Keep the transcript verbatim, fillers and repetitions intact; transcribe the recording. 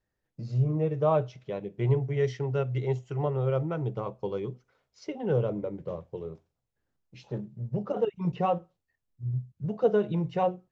Zihinleri daha açık yani. Benim bu yaşımda bir enstrüman öğrenmem mi daha kolay olur? Senin öğrenmen mi daha kolay olur? İşte bu kadar imkan, bu kadar imkan